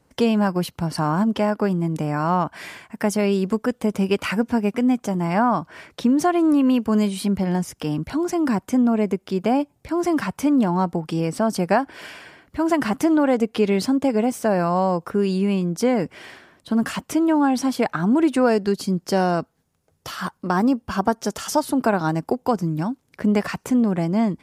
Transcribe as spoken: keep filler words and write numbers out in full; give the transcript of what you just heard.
게임하고 싶어서 함께하고 있는데요. 아까 저희 이 부 끝에 되게 다급하게 끝냈잖아요. 김설희 님이 보내주신 밸런스 게임 평생 같은 노래 듣기 대 평생 같은 영화 보기에서 제가 평생 같은 노래 듣기를 선택을 했어요. 그 이유인즉 저는 같은 영화를 사실 아무리 좋아해도 진짜 다 많이 봐봤자 다섯 손가락 안에 꼽거든요. 근데 같은 노래는